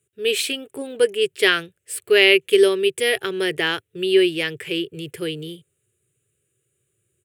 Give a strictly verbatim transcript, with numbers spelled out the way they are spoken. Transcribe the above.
ꯃꯤꯁꯤꯡ ꯀꯨꯡꯕꯒꯤ ꯆꯥꯡ square kilometre ꯑꯃꯗ ꯃꯤꯑꯣꯏ ꯌꯥꯡꯈꯩ ꯅꯤꯊꯣꯢꯅꯤ꯫